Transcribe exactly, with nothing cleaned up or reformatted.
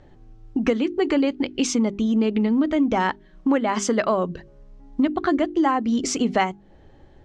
Galit na galit na isinatinig ng matanda mula sa loob. Napakagat-labi si Yvette.